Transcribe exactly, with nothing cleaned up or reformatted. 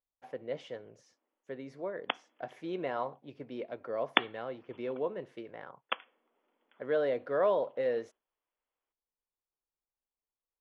definitions for these words. A female, you could be a girl female, you could be a woman female. Really, a girl is